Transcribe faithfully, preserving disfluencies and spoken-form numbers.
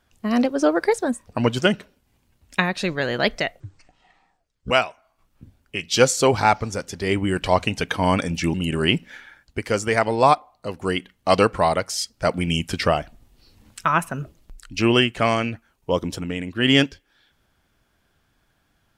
And it was over Christmas. And what'd you think? I actually really liked it. Well, it just so happens that today we are talking to Con and Jewel Meadery because they have a lot of great other products that we need to try. Awesome. Julie, Con, welcome to The Main Ingredient.